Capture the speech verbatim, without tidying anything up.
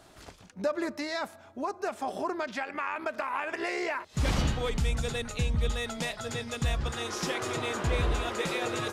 دبليو تي اف وظف خرمج مع عمد عملية. Boy mingling, England, Matlin in the Netherlands, checking in daily under alias.